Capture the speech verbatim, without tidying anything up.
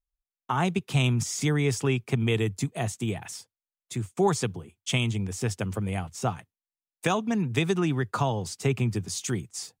I became seriously committed to S D S, to forcibly changing the system from the outside. Feldman vividly recalls taking to the streets,